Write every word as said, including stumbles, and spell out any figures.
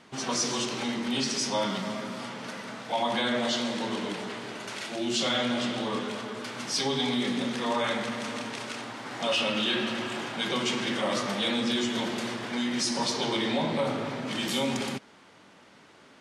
Спасибо, что мы вместе с вами помогаем нашему городу, улучшаем наш город. Сегодня мы открываем наш объект. Это очень прекрасно. Я надеюсь, что мы без простого ремонта перейдем